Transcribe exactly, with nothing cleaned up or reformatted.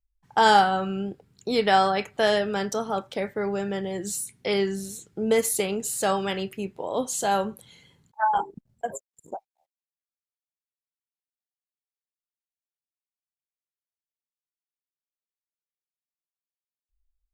Um, you know, like the mental health care for women is is missing so many people. So, um, that's